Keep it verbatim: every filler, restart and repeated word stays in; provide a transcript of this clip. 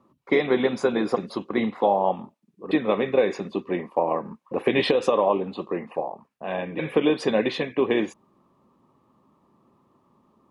Kane Williamson is in supreme form. Sachin Ravindra is in supreme form. The finishers are all in supreme form. And Ken Phillips, in addition to his